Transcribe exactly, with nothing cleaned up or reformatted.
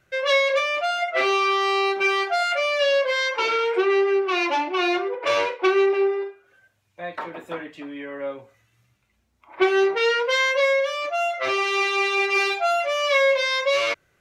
Back to the thirty-two euro.